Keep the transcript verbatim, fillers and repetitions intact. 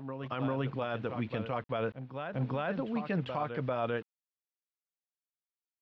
I'm really glad, I'm really glad that we can talk about it. I'm glad, I'm glad that we can talk about it